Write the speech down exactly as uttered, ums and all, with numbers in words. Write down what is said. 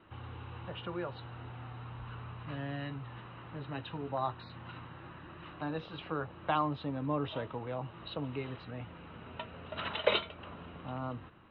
extra wheels. And there's my toolbox. Now this is for balancing a motorcycle wheel. Someone gave it to me. Um,